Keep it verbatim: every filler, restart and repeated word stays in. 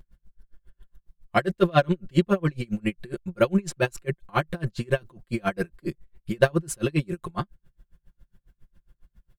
அடுத்த வாரம் தீபாவளியை முன்னிட்டு brownies basket atta jeera cookie ஆர்டருக்கு ஏதாவது சலுகை இருக்குமா?